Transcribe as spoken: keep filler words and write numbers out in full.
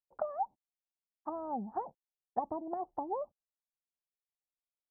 はいはい、わかりましたよ。